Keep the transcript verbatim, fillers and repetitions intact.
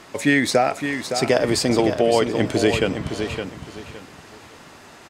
Fuse that, fuse that to get every single board in position. In position.